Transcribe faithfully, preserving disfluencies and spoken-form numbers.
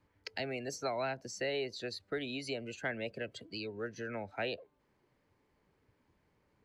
I mean, this is all I have to say. It's just pretty easy. I'm just trying to make it up to the original height.